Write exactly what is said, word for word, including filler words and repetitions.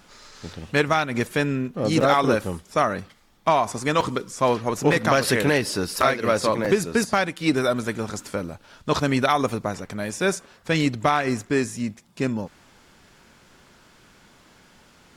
Mehr weinige finden jeder Alef. Sorry. Oh, so es geht noch so es mehr kann bei Knesses, Zeit bei Knesses. Bis bis bei der Kide da müssen das Fälle. Noch nehmen jeder Alef bei Knesses, wenn ihr bei ist bis ihr Gimel.